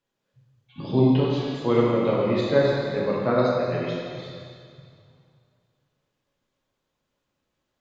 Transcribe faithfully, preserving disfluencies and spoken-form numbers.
Juntos fueron protagonistas de portadas de revistas.